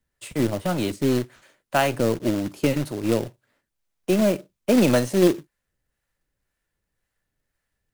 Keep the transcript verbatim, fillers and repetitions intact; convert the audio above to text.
去，好像也是待个五天左右。因为，哎，你们是